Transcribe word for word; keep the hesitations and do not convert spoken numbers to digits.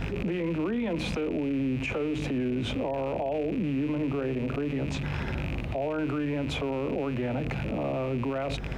The ingredients that we chose to use are all human-grade ingredients. All our ingredients are organic, uh, grass